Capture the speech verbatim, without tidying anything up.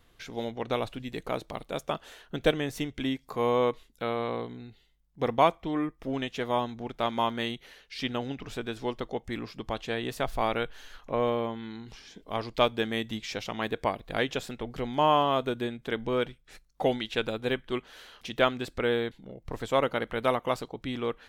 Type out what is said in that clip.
și vom aborda la studii de caz partea asta, în termeni simpli că uh, bărbatul pune ceva în burta mamei și înăuntru se dezvoltă copilul și după aceea iese afară, uh, ajutat de medic și așa mai departe. Aici sunt o grămadă de întrebări comice de-a dreptul. Citeam despre o profesoară care preda la clasă copiilor